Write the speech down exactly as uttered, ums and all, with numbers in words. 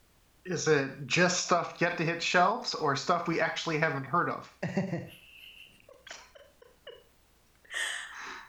Is it just stuff yet to hit shelves, or stuff we actually haven't heard of?